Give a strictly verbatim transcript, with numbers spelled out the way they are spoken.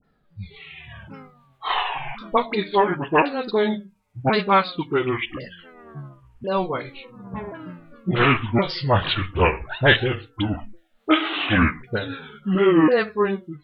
Okay, sorry, but I'm not going by bus to Perugia. No worries. Well, that's much better. I have to sleep then. No,